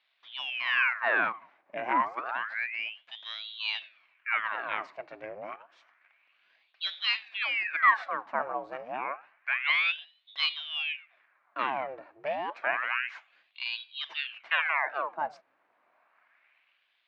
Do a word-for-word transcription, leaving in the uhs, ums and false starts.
It has energy. Let's get to do next. Some terminals in here. And B terminals. Inputs.